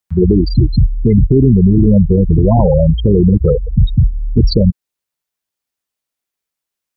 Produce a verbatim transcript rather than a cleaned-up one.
releases, including the new ones over the hour on Chili Maker. It's some